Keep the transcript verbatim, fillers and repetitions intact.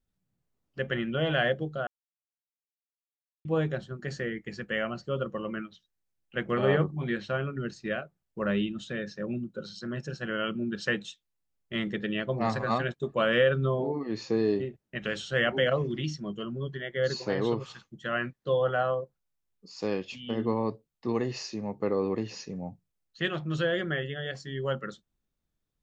dependiendo de la época, tipo de canción que se, que se pega más que otra, por lo menos. Recuerdo yo Claro. cuando yo estaba en la universidad, por ahí, no sé, segundo, tercer semestre, salió el álbum de Sech, en que tenía como esas Ajá. canciones Tu Cuaderno. Uy, sí. Sí. Entonces eso se había Uf, pegado durísimo, todo el mundo tenía que ver con sí, eso, se uf. escuchaba en todo lado. Se Y pegó durísimo, pero durísimo. sí, no, no sabía que en Medellín había sido igual, pero